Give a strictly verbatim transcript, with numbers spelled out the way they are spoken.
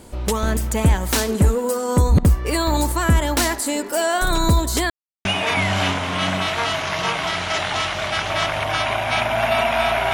One telephone you rule, you won't find out where to go. Just